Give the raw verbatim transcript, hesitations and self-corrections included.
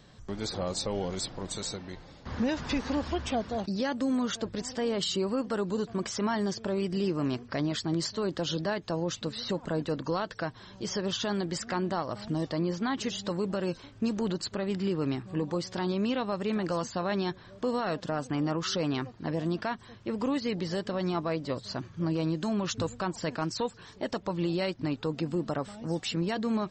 Я думаю, что предстоящие выборы будут максимально справедливыми. Конечно, не стоит ожидать того, что все пройдет гладко и совершенно без скандалов. Но это не значит, что выборы не будут справедливыми. В любой стране мира во время голосования бывают разные нарушения. Наверняка и в Грузии без этого не обойдется. Но я не думаю, что в конце концов это повлияет на итоги выборов. В общем, я думаю,